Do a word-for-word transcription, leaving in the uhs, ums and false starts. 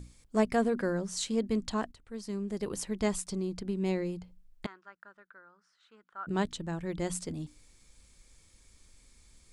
Like other girls, she had been taught to presume that it was her destiny to be married, and like other girls, she had thought much about her destiny.